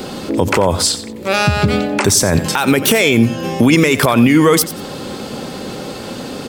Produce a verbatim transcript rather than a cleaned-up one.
of course, the scent. At McCain, we make our new roast